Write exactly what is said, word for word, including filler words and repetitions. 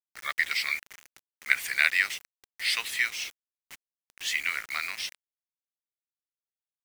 Repito, son mercenarios, socios, sino hermanos,